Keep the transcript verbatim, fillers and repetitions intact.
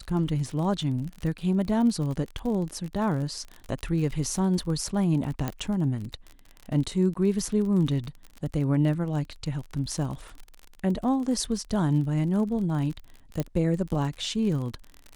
come to his lodging, there came a damsel that told Sir Darras that three of his sons were slain at that tournament, and two grievously wounded, that they were never like to help themselves. And all this was done by a noble knight that bare the black shield,